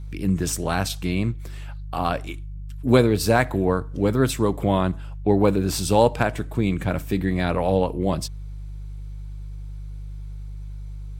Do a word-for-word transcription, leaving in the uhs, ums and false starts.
in this last game, uh, whether it's Zach Orr, whether it's Roquan, or whether this is all Patrick Queen kind of figuring out all at once.